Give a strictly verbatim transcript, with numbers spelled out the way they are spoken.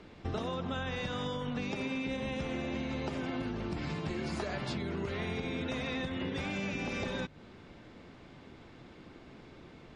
Lord, my only aim is that you reign in me.